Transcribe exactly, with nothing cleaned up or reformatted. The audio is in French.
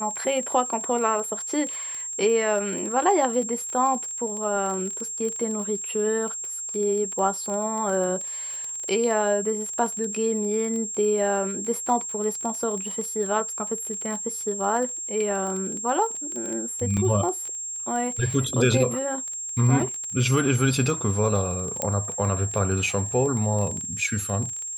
l'entrée, trois contrôles à la sortie. Et hem, voilà, il y avait des stands pour, hem, tout ce qui était nourriture, tout ce qui est boissons, heu et heu, des espaces de gaming, des, hem, des stands pour les sponsors du festival, parce qu'en fait, c'était un festival et hem, voilà, mmh, c'est tout, je Ouais. pense. Ouais, Bah, écoute, au déjà, début, mhm. ouais? je voulais, je voulais te dire que voilà, on a, on avait parlé de Sean Paul, moi, je suis fan.